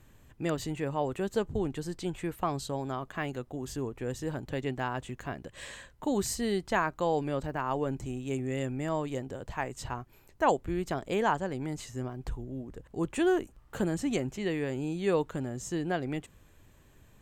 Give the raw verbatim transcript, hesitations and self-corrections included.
没有兴趣的话，我觉得这部你就是进去放松，然后看一个故事，我觉得是很推荐大家去看的。故事架构没有太大的问题，演员也没有演得太差，但我必须讲 Ella 在里面其实蛮突兀的，我觉得可能是演技的原因，又有可能是那里面